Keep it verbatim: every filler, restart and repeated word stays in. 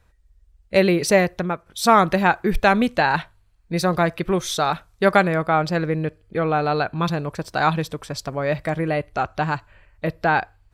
Eli se, että mä saan tehdä yhtään mitään, niin se on kaikki plussaa. Jokainen, joka on selvinnyt jollain lailla masennuksesta tai ahdistuksesta, voi ehkä rileittaa tähän, että